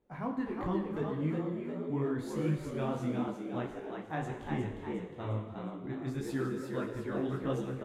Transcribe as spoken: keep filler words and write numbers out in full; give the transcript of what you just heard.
How did it come that you were seeing Fugazi like as a kid? Um, is this your like your older cousin?